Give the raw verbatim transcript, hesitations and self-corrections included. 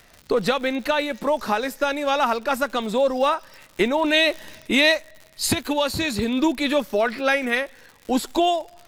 तो जब इनका ये प्रो खालिस्तानी वाला हल्का सा कमजोर हुआ, इन्होंने ये सिख वर्सेस हिंदू की जो फॉल्ट लाइन है उसको